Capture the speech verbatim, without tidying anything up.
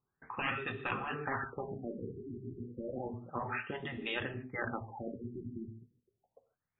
Projekte verursacht hatten, also Befreiungsaufstände während der Apartheid.